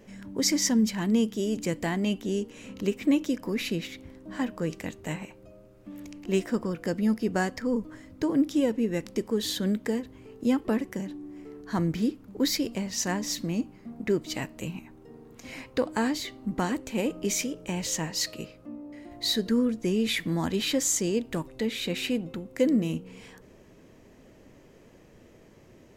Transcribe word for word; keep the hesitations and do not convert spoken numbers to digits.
उसे समझाने की, जताने की, लिखने की कोशिश हर कोई करता है। लेखक और कवियों की बात हो तो उनकी अभिव्यक्ति को सुनकर या पढ़कर हम भी उसी एहसास में डूब जाते हैं। तो आज बात है इसी एहसास की। सुदूर देश मॉरिशस से डॉक्टर शशि दुगन ने